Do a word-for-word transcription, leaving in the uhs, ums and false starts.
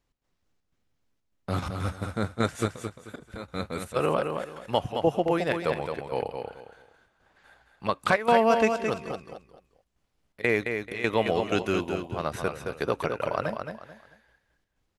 そうそうそうそれは、まあ、ほぼほぼいないと思うけど、まあ、会話はできるんだ。英英語もウルドゥー語も話せるんだけど、彼らはね。